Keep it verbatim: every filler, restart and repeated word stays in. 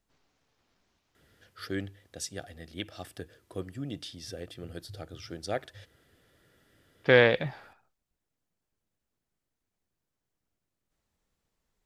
Schön, dass ihr eine lebhafte Community seid, wie man heutzutage so schön sagt. 对。